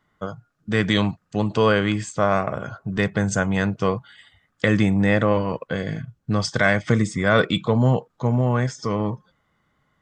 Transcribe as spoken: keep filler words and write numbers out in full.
desde un punto de vista de pensamiento, el dinero eh, nos trae felicidad y cómo, cómo esto